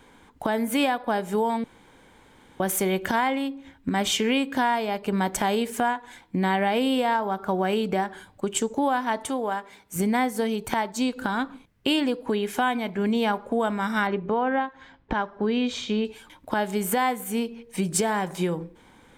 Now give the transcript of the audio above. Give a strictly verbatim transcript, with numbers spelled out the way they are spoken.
kuanzia kwa viongozi wa serikali, mashirika ya kimataifa na raia wa kawaida kuchukua hatua zinazohitajika ili kuifanya dunia kuwa mahali bora pa kuishi kwa vizazi vijavyo.